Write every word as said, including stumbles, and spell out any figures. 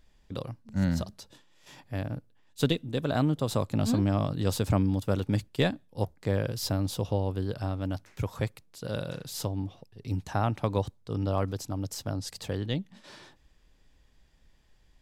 Mm. Så, att, eh, så det, det är väl en av sakerna mm. som jag, jag ser fram emot väldigt mycket. Och eh, sen så har vi även ett projekt eh, som internt har gått under arbetsnamnet Svensk Trading.